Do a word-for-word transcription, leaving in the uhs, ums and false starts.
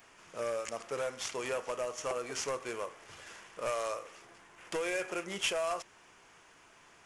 na kterém stojí a padá celá legislativa. To je první část.